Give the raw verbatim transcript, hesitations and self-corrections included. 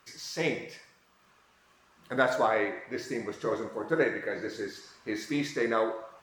saint. And that's why this theme was chosen for today, because this is his feast day. Now,